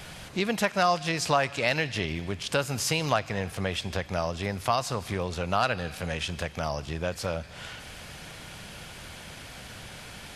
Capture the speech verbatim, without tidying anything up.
Even technologies like energy, which doesn't seem like an information technology, and fossil fuels are not an information technology. That's a